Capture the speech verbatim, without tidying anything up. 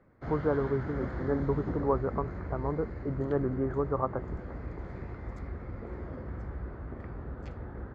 projet à l'origine d'une aile bruxelloise anti-flamande et d'une aile liégeoise rattachée.